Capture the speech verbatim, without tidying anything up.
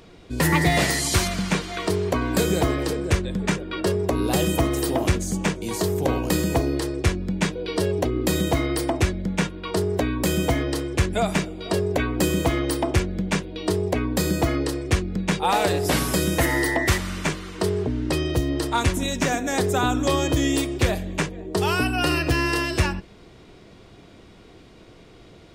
Life with phones is fun. Yeah. Iris. Auntie Janet alone.